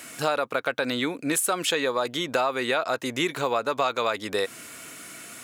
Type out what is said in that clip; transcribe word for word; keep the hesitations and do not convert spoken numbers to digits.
ನಿರ್ಧಾರ ಪ್ರಕಟಣೆಯು ನಿಸ್ಸಂಶಯವಾಗಿ ದಾವೆಯ ಅತಿ ದೀರ್ಘವಾದ ಭಾಗವಾಗಿದೆ.